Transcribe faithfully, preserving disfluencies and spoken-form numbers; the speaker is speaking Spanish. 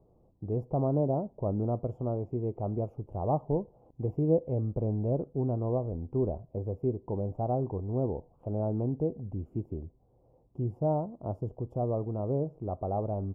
De esta manera, cuando una persona decide cambiar su trabajo, decide emprender una nueva aventura, es decir, comenzar algo nuevo, generalmente difícil. Quizá has escuchado alguna vez la palabra